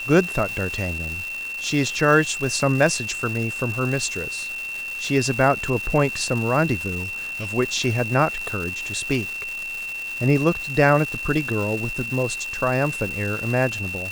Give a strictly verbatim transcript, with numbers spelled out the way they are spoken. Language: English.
"Good," thought D'Artagnan. "She is charged with some message for me from her mistress. She is about to appoint some rendezvous of which she had not courage to speak." And he looked down at the pretty girl with the most triumphant air imaginable.